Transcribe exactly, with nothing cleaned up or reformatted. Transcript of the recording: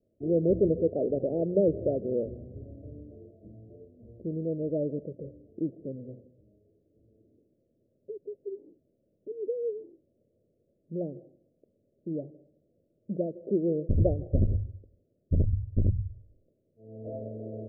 上元の世界まで案内してあげよう。君の願い事と一緒にね。ラン、いや、ジャック・オー・ランちゃん。